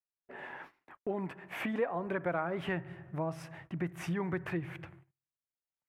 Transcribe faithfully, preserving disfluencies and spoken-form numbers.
und viele andere Bereiche, was die Beziehung betrifft.